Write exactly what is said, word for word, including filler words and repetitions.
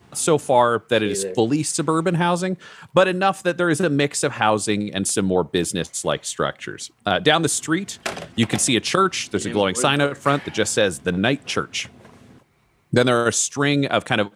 so far that it is fully suburban housing, but enough that there is a mix of housing and some more business-like structures. Uh, down the street, you can see a church. There's a glowing sign out front that just says the Night Church. Then there are a string of kind of